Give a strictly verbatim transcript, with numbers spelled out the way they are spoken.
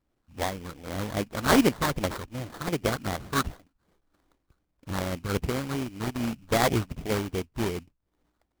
violently. I, I, and I even thought to myself, man, how did that not hurt him? Uh, but apparently, maybe that was the play that did.